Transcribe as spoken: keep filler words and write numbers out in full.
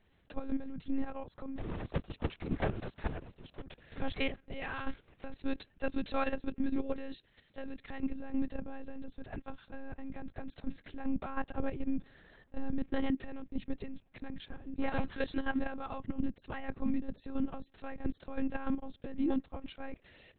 tolle Melodien herauskommen, wenn man das richtig gut spielen kann. Und das kann er richtig gut. Verstehe. Ja, das wird, das wird toll, das wird melodisch. Da wird kein Gesang mit dabei sein. Das wird einfach äh, ein ganz, ganz tolles Klangbad, aber eben äh, mit einer Handpan und nicht mit den Klangschalen. Ja, inzwischen haben wir aber auch noch eine Zweierkombination aus zwei ganz tollen Damen aus Berlin und Braunschweig,